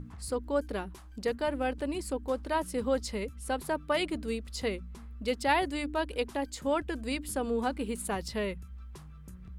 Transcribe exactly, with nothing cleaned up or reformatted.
Socotra, जकर वर्तनी Socotra सेहो छै, सबसँ पैघ द्वीप छै, जे चारि द्वीपक एकटा छोट द्वीप समूहक हिस्सा छै।